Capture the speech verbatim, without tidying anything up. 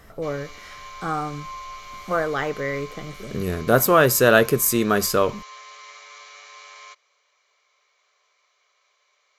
or um, or a library kind of thing. Yeah, that's why I said I could see myself